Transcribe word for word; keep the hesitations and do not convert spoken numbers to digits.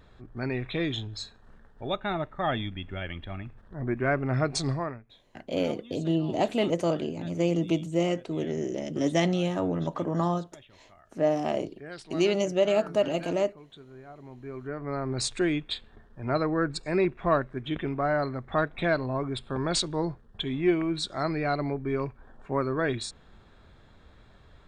many occasions. Well, what kind of a car you be driving, Tony? I'll be driving a Hudson Hornet. آه، الأكل الإيطالي يعني زي البيتزات واللازانيا والمكرونات، فدي بالنسبة لي أكتر أكلات. To the automobile driven on the street. In other words, any part that you can buy out of the part catalog is permissible to use on the automobile for the race.